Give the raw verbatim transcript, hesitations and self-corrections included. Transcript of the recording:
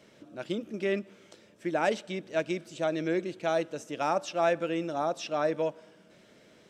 nach hinten gehen. Vielleicht gibt, ergibt sich eine Möglichkeit, dass die Ratsschreiberinnen, Ratsschreiber